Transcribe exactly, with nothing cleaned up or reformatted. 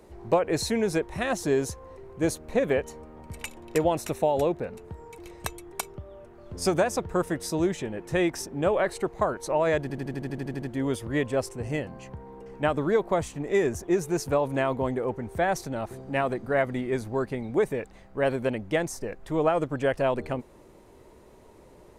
But as soon as it passes this pivot, it wants to fall open. So that's a perfect solution. It takes no extra parts. All I had to do was readjust the hinge. Now the real question is, is this valve now going to open fast enough now that gravity is working with it rather than against it to allow the projectile to come